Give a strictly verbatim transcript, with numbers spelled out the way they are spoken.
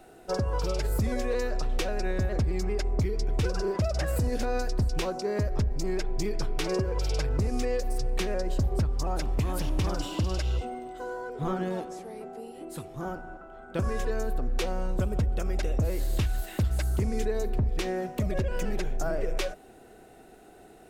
كثيرة أحيارة جيمي جيمي جيمي أسيها تسمعي أنير نير نير أنيمي سكاش سهان هان هان هان سهان Dummy dance, dummy dance, dummy dance, dummy dance, hey. Give me that, give me that, give me that, give me that, hey.